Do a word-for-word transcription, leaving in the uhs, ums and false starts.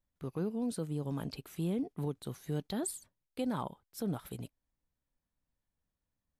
Berührung sowie Romantik fehlen. Wozu führt das? Genau, zu noch weniger.